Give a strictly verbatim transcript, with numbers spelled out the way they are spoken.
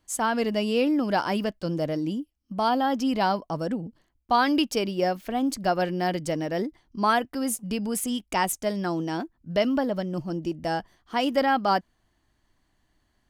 ಸಾವಿರದ ಏಳುನೂರ ಐವತ್ತೊಂದರಲ್ಲಿ ಬಾಲಾಜಿ ರಾವ್ ಅವರು ಪಾಂಡಿಚೆರಿಯ French governor general marquis D ಬುಸ್ಸಿ-ಕ್ಯಾಸ್ಟೆಲ್‌ನೌನ ಬೆಂಬಲವನ್ನು ಹೊಂದಿದ್ದ ಹೈದರಾಬಾದ್